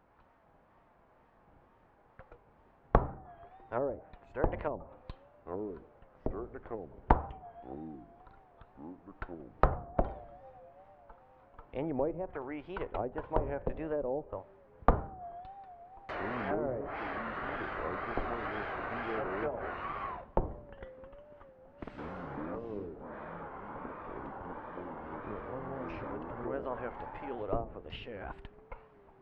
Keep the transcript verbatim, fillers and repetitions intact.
All right, starting to come. All right, starting to come. Ooh, starting to come. And you might have to reheat it. I just might have to do that also. All right. Let's go. One more shot, otherwise I'll have to peel it off of the shaft.